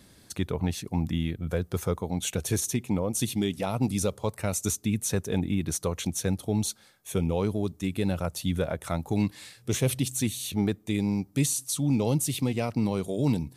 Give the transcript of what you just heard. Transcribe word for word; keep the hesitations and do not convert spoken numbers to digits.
Es geht auch nicht um die Weltbevölkerungsstatistik. neunzig Milliarden, dieser Podcast des D Z N E, des Deutschen Zentrums für neurodegenerative Erkrankungen, beschäftigt sich mit den bis zu neunzig Milliarden Neuronen,